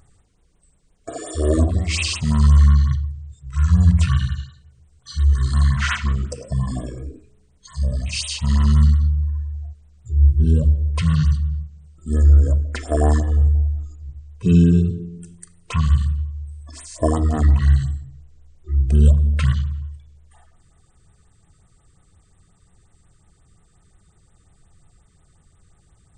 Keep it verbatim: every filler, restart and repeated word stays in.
to say beauty in Haitian Creole. You will say booty one more time. Booty. Finally, booty.